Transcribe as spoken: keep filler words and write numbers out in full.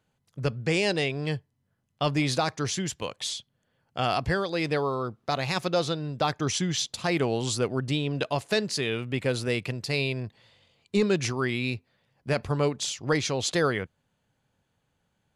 the banning of these Doctor Seuss books. Uh, apparently, there were about a half a dozen Doctor Seuss titles that were deemed offensive because they contain imagery that promotes racial stereotypes.